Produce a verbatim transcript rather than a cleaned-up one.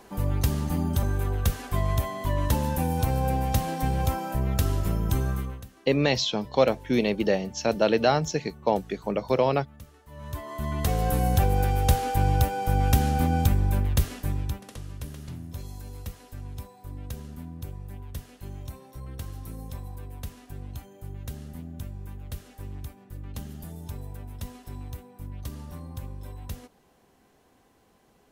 È messo ancora più in evidenza dalle danze che compie con la corona